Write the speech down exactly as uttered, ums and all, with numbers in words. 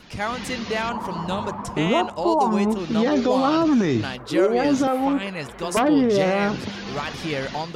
Counting down from number ten what all the way to number one. Nigeria's finest gospel jams right here on the